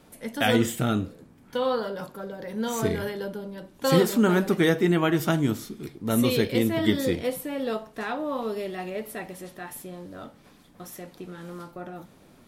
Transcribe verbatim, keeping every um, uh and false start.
Estos Ahí están. Todos los colores, no sí. los del otoño. Todos sí, es un evento colores. que ya tiene varios años dándose sí, aquí en Poughkeepsie. Es el octavo Guelaguetza que se está haciendo, o séptima, no me acuerdo.